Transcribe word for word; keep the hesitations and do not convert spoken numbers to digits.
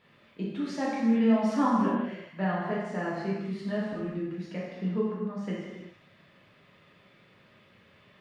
Et tout ça cumulé ensemble, ben, en fait, ça a fait plus neuf au lieu de plus quatre kilos pendant cette vie.